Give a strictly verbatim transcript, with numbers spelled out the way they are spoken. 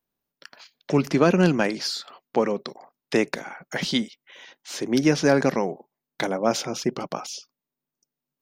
Cultivaron el maíz, poroto, teca, ají, semillas de algarrobo, calabazas y papas.